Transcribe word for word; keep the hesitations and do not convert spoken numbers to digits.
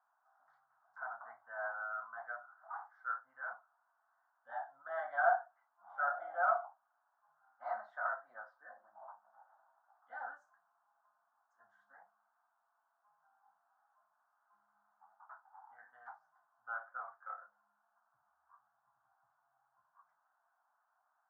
Kind of dig that uh, Mega Sharpedo. That Mega Sharpedo. And the Sharpedo Spirit Link. Yeah, this is interesting. Here is the code card.